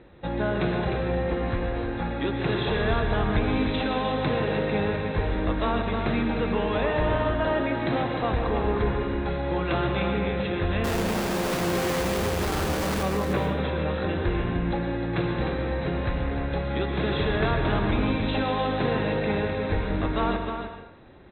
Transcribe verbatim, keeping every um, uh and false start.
יוצא שאדמי שותקת, אבל בפנים זה בוער ונשרף הכל, כל המילים שלהם, חלומות של אחרים. יוצא שאדמי שותקת, אבל